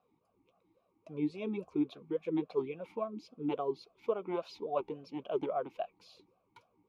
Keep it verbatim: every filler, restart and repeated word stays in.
The museum includes regimental uniforms, medals, photographs, weapons, and other artifacts.